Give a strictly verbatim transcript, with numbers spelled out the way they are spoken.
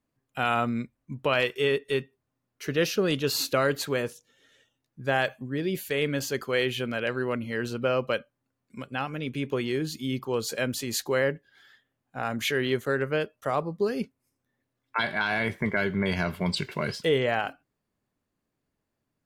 Um, but it, it traditionally just starts with that really famous equation that everyone hears about, but not many people use, E equals mc squared. I'm sure you've heard of it, probably. I, I think I may have once or twice. Yeah.